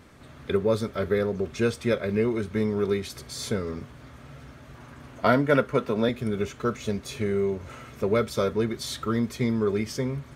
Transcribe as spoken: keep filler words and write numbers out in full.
It wasn't available just yet. I knew it was being released soon. I'm going to put the link in the description to the website. I believe it's Scream Team Releasing